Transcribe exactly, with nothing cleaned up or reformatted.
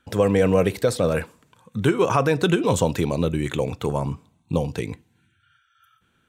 Det var mer än några riktiga sådana där. Du, hade inte du någon sån timma när du gick långt och vann någonting?